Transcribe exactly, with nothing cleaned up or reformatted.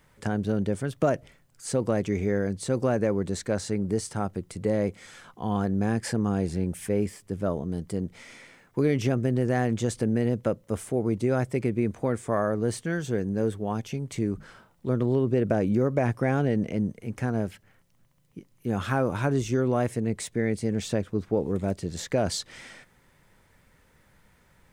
time zone difference, but so glad you're here and so glad that we're discussing this topic today on maximizing faith development. And we're going to jump into that in just a minute, but before we do, I think it'd be important for our listeners and those watching to learn a little bit about your background and, and, and kind of, you know, how, how does your life and experience intersect with what we're about to discuss?